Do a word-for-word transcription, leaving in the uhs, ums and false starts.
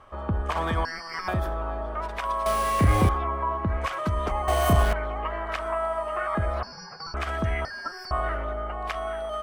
Only one life.